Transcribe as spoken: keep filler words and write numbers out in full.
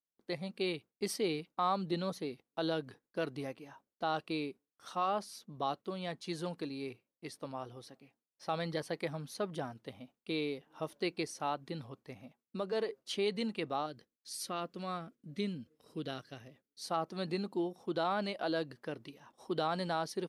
ہیں کہ اسے عام دنوں سے الگ کر دیا گیا تاکہ خاص باتوں یا چیزوں کے لیے استعمال ہو سکے۔ سامعین، جیسا کہ ہم سب جانتے ہیں کہ ہفتے کے سات دن ہوتے ہیں، مگر چھ دن کے بعد ساتواں دن خدا کا ہے۔ ساتویں دن کو خدا نے الگ کر دیا۔ خدا نے نہ صرف